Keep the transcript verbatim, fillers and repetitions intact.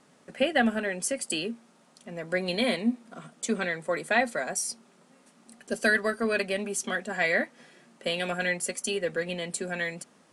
We pay them one hundred sixty, and they're bringing in two hundred forty-five for us. The third worker would again be smart to hire, paying them one hundred sixty, they're bringing in two hundred.